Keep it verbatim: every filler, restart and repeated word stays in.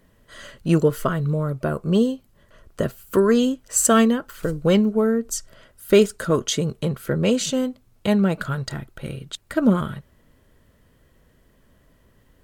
You will find more about me, the free sign-up for WindWords, faith coaching information, and my contact page. Come on.